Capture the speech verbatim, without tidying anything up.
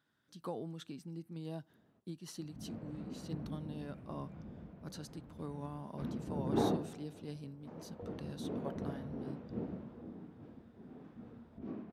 De går måske sådan lidt mere ikke selektivt ud i centrene og, og tager stikprøver, og de får også flere og flere henvendelser på deres hotline med